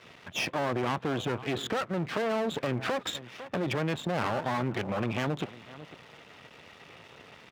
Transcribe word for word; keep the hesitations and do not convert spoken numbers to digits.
are the authors of Escarpment Trails and Trucks, and they join us now on Good Morning Hamilton.